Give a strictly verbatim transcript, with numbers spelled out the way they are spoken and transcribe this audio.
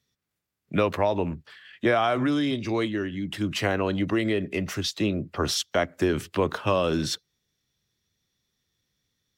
No problem. Yeah, I really enjoy your YouTube channel, and you bring an interesting perspective because